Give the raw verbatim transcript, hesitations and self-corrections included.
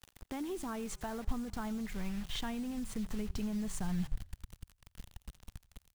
Then his eyes fell upon the diamond ring, shining and scintillating in the sun.